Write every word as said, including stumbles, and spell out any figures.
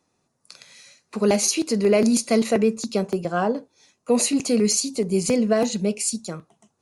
Pour la suite de la liste alphabétique intégrale, consulter le site des élevages mexicains.